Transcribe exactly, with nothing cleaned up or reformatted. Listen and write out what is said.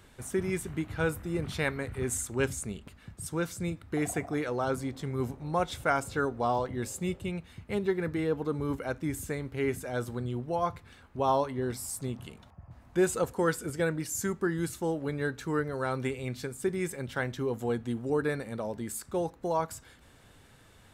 cities because the enchantment is Swift Sneak. Swift Sneak basically allows you to move much faster while you're sneaking, and you're going to be able to move at the same pace as when you walk while you're sneaking. This, of course, is going to be super useful when you're touring around the ancient cities and trying to avoid the warden and all these skulk blocks,